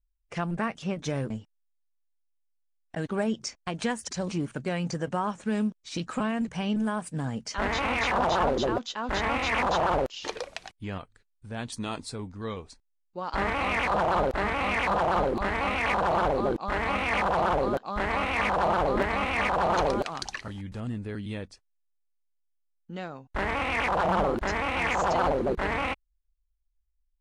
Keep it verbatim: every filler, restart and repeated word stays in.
Come back here, Joey. Oh great, I just told you for going to the bathroom. She cried in pain last night. Ouch, ouch, ouch, ouch, ouch, ouch, ouch, ouch. Yuck, that's not so gross. Are you done in there yet? No. I'm not. I'm still...